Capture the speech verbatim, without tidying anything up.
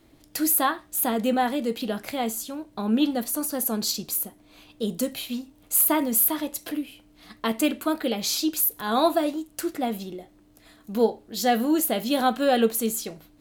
Tout ça, ça a démarré depuis leur création en mille neuf cent soixante Chips. Et depuis, ça ne s'arrête plus, à tel point que la Chips a envahi toute la ville. Bon, j'avoue, ça vire un peu à l'obsession.